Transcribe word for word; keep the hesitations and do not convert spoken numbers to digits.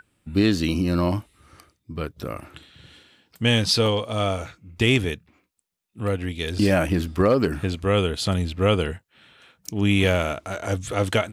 busy, you know. But uh, man, so uh, David Rodriguez, yeah, his brother, his brother, Sonny's brother. We, uh, I've, I've gotten